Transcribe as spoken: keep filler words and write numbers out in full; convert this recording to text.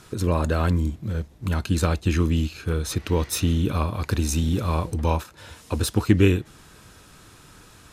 zvládání nějakých zátěžových situací a, a krizí a obav. A bez pochyby